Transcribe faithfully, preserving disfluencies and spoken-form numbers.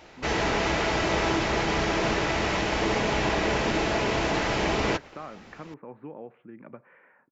Ja klar, kannst du es auch so auslegen, aber